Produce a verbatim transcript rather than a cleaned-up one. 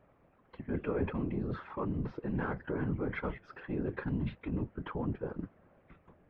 Die Bedeutung dieses Fonds in der aktuellen Wirtschaftskrise kann nicht genug betont werden.